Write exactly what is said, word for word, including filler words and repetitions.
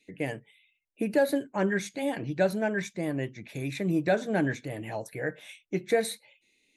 again, he doesn't understand. He doesn't understand education. He doesn't understand healthcare. It's just